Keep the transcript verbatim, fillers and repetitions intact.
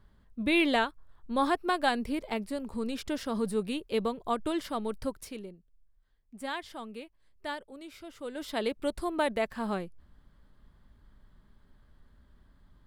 বিড়লা মহাত্মা গান্ধীর একজন ঘনিষ্ঠ সহযোগী এবং অটল সমর্থক ছিলেন, যাঁর সঙ্গে তাঁর ঊনিশশো ষোলো সালে প্রথমবার দেখা হয়।